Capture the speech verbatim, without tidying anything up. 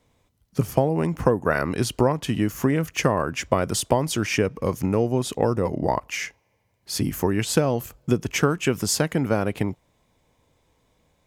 The following program is brought to you free of charge by the sponsorship of Novus Ordo Watch. See for yourself that the Church of the Second Vatican